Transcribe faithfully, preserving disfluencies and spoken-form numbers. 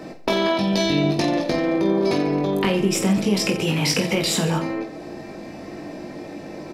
Hay distancias que tienes que hacer solo.